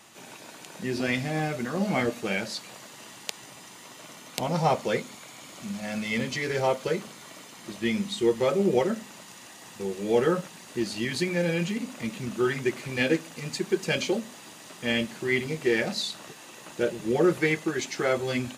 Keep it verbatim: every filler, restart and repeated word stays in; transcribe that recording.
is I have an Erlenmeyer flask on a hot plate, and the energy of the hot plate is being absorbed by the water. The water is using that energy and converting the kinetic into potential and creating a gas. That water vapor is traveling